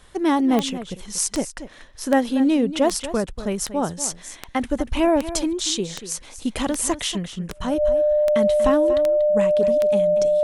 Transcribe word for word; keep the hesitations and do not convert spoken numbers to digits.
The man measured with his stick, so that he knew just where the place was, and with a pair of tin shears he cut a section from the pipe and found Raggedy Andy.